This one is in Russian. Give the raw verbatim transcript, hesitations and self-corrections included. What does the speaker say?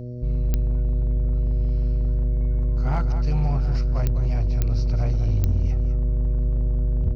Как ты можешь поднять настроение?